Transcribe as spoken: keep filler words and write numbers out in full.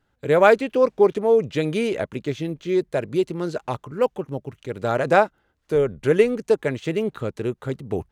رٮ۪وٲیتی طور کوٚر تِمو جنگی ایپلیکیشنٕچ تربیت منٛز اکھ لۄکُٹ مۄکُٹ کِردار ادا تہٕ ڈرلنگ تہٕ کنڈیشننگ خٲطرٕ کھٔتۍ بوٚٹھ ۔